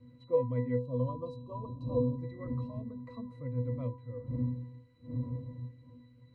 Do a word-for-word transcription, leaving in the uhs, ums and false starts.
Go, my dear fellow, I must go and tell her that you are calm and comforted about her.